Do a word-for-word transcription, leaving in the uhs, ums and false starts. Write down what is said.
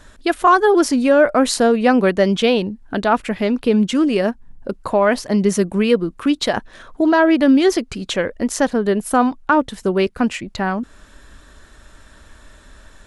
Your father was a year or so younger than Jane, and after him came Julia, a coarse and disagreeable creature who married a music teacher and settled in some out-of-the-way country town.